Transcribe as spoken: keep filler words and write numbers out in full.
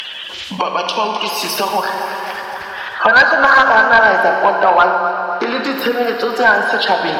batho ba utlwisisa gore gona se nagana re etsa kota wa e le ditshebeletso tse yang setšhabeng